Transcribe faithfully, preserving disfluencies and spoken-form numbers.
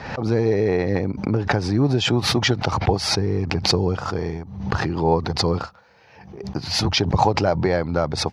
זה מרכזיות, זה סוג של תחפושת לצורך בחירות, לצורך סוג של פחות להביע עמדה בסוף.